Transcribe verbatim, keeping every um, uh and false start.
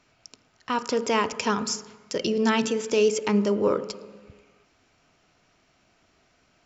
After that comes the United States and the world.